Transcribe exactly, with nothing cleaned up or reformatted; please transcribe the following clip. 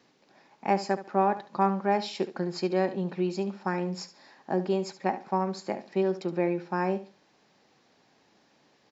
As a prod, Congress should consider increasing fines against platforms that fail to verify